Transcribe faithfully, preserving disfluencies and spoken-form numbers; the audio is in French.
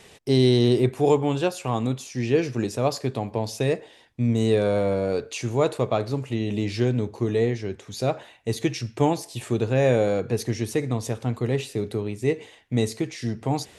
Et, et pour rebondir sur un autre sujet, je voulais savoir ce que tu en pensais, mais euh, tu vois, toi par exemple, les, les jeunes au collège, tout ça, est-ce que tu penses qu'il faudrait, euh, parce que je sais que dans certains collèges c'est autorisé, mais est-ce que tu penses